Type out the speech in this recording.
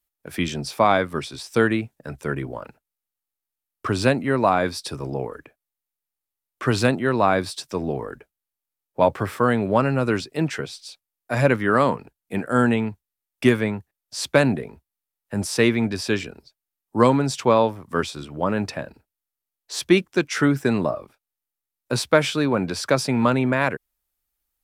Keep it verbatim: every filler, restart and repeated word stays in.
Ephesians five, verses thirty and thirty-one. Present your lives to the Lord. Present your lives to the Lord, while preferring one another's interests ahead of your own in earning, giving, spending, and saving decisions. Romans twelve, verses one and ten. Speak the truth in love, especially when discussing money matters.